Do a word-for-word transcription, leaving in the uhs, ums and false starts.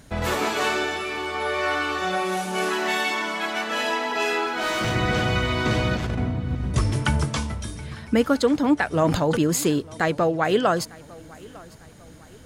美國總統特朗普表示，逮捕委內